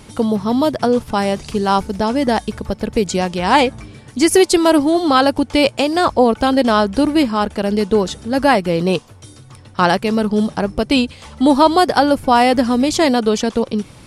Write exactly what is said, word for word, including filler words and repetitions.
मुहम्मद अल फायद खिलाफ दावे का एक पत्र भेजिया गया है जिस विच मरहूम मालक उत्ते इन्हां औरतां दे नाल दुर्व्यवहार करन दे दोष लगाए गए ने। हालांकि मरहूम अरबपति मुहम्मद अल फायद हमेशा इन्हां दोषां तो